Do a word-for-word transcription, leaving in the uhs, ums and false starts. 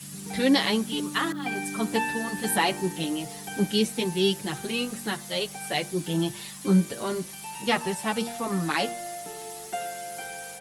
Töne eingeben. Ah, jetzt kommt der Ton für Seitengänge und gehst den Weg nach links, nach rechts, Seitengänge. Und, und ja, das habe ich vom Mike